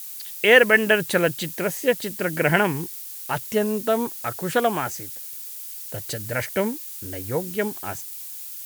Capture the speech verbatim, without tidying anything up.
Airbender चलच्चित्रस्य चित्रग्रहणम् अत्यन्तम् अकुशलम् आसीत्, तच्च द्रष्टुं न योग्यम् आसीत्।